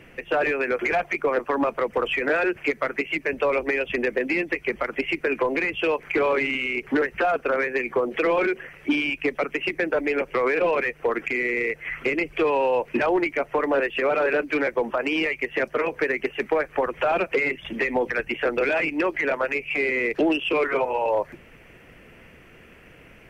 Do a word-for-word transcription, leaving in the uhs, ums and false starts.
Empresarios de los gráficos en forma proporcional, que participen todos los medios independientes, que participe el Congreso, que hoy no está a través del control, y que participen también los proveedores, porque en esto la única forma de llevar adelante una compañía y que sea próspera y que se pueda exportar es democratizándola y no que la maneje un solo